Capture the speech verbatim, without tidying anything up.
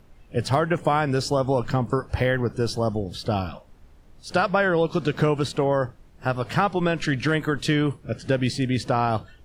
It's hard to find this level of comfort paired with this level of style. Stop by your local Tacova store, have a complimentary drink or two, that's W C B style,